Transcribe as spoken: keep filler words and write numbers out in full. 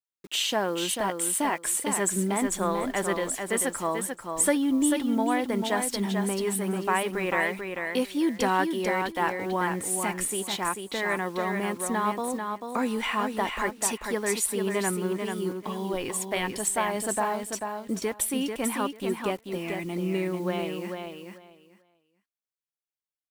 shows, shows that sex, sex is as mental as, as, it, is as physical. it is physical, so you need, so you more, need than more just than an just amazing, amazing vibrator. vibrator. If you dog-eared that one that sexy chapter, chapter in a romance, in a romance novel, novel, or you have, or you that, have particular that particular scene in a movie, in a movie you always fantasize, fantasize about, about, Dipsea can help you get there in a new way.